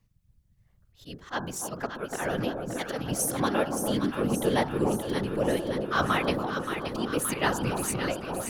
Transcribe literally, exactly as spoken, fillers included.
FIFA বিশ্বকাপৰ কাৰণে এটা বিশ্বমানৰ টীম গঢ়ি তোলাত গুৰুত্ব দিবলৈ আমাৰ দেশত অতি বেছি ৰাজনীতি চলে।